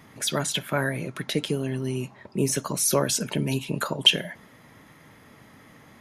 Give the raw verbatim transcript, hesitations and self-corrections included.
makes Rastafari a particularly musical source of Jamaican culture.